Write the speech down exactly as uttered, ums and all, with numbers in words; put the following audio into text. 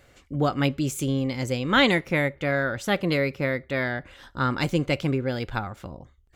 what might be seen as a minor character or secondary character, um, I think that can be really powerful.